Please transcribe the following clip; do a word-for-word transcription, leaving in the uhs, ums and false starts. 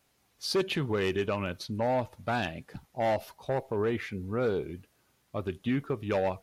Situated on its north bank, off Corporation Road, are the Duke of York